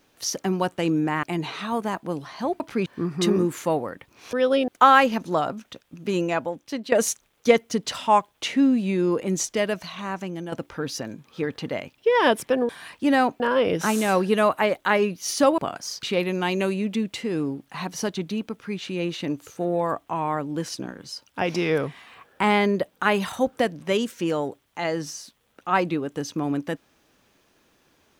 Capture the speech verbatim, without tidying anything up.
and what they matter and how that will help mm-hmm. to move forward. Really, I have loved being able to just get to talk to you instead of having another person here today. Yeah, it's been, you know, nice. I know, you know, I, I so appreciate, and I know you do too, have such a deep appreciation for our listeners. I do. And I hope that they feel, as I do at this moment, that